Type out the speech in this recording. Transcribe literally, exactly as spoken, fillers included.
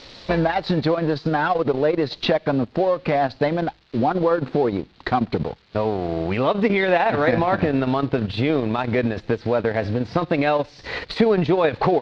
Damon Matson joins us now with the latest check on the forecast. Damon, one word for you, comfortable. Oh, we love to hear that, right, Mark? In the month of June, my goodness, this weather has been something else to enjoy, of course.